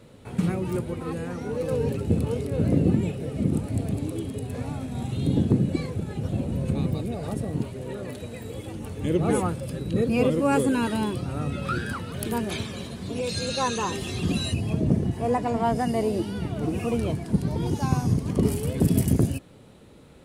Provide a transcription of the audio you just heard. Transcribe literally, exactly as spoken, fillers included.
நான் வீட்டில் போட்டிருக்கேன். நெருப்பு வாசனை வரும். இந்தாங்க இங்கே வச்சுருக்காண்டா வெள்ளை கலர் தான் தெரியும். பிடிங்க.